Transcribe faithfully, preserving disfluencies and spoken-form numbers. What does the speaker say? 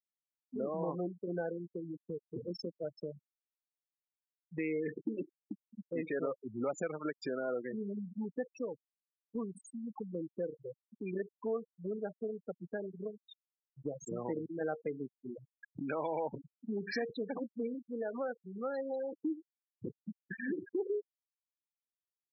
No. Un momento Naruto y eso, eso pasa. De que lo, lo hace reflexionar, ¿ok? Muchacho, consigue convencerlo. Y Red Skull vuelve a ser el Capitán Roach. Y así no. termina la película. No. Muchacho, qué película más mala.